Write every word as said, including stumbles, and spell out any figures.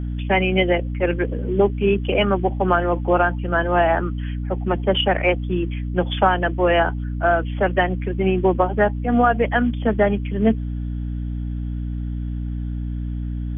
شانی نەدەکرد لۆپی کە ئێمە بۆ خۆمان وەک گۆڕان پێمان وایە ئەم حکوومەتە شەرعەتی نوقسانە بۆیە سەردانیکردنی بۆ بەغدا پێم وابێ ئەم سەردانیکردنە